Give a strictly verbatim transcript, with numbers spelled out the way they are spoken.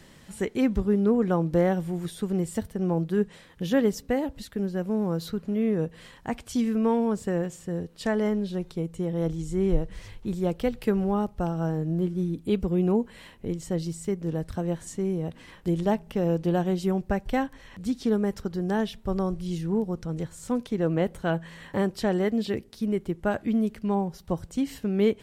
Et Bruno Lambert, vous vous souvenez certainement d'eux, je l'espère, puisque nous avons soutenu activement ce, ce challenge qui a été réalisé il y a quelques mois par Nelly et Bruno. Et il s'agissait de la traversée des lacs de la région PACA, dix kilomètres de nage pendant dix jours, autant dire cent kilomètres. Un challenge qui n'était pas uniquement sportif, mais